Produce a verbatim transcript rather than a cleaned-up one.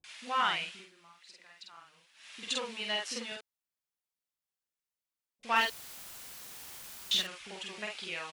Why? he remarked to Gaetano. You told me that Signor While of Porto Vecchio.